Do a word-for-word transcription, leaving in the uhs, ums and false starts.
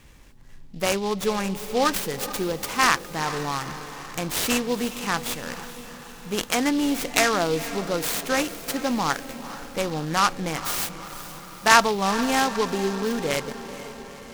They will join forces to attack Babylon, and she will be captured. The enemy's arrows will go straight to the mark. They will not miss. Babylonia will be looted